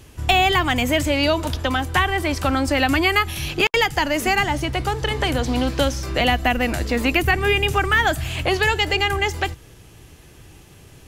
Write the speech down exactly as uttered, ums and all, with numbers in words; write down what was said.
El amanecer se dio un poquito más tarde, seis con once de la mañana, y el atardecer a las siete con treinta y dos minutos de la tarde-noche. Así que están muy bien informados. Espero que tengan un espectáculo.